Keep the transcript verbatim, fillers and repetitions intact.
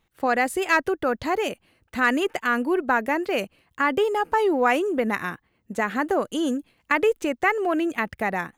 ᱯᱷᱚᱨᱟᱥᱤ ᱟᱹᱛᱩ ᱴᱚᱴᱷᱟᱨᱮ ᱛᱷᱟᱹᱱᱤᱛ ᱟᱝᱜᱩᱨ ᱵᱟᱜᱟᱱ ᱨᱮ ᱟᱹᱰᱤ ᱱᱟᱯᱟᱭ ᱳᱣᱟᱭᱤᱱ ᱵᱮᱱᱟᱜᱼᱟ ᱡᱟᱦᱟᱸ ᱫᱚ ᱤᱧ ᱟᱹᱰᱤ ᱪᱮᱛᱟᱱ ᱢᱚᱱᱮᱧ ᱟᱴᱠᱟᱨᱟ ᱾